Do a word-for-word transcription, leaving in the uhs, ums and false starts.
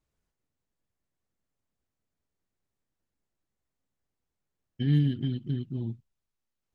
嗯嗯嗯嗯。